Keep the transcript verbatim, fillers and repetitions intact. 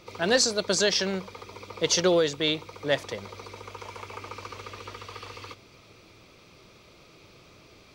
And this is the position it should always be left in.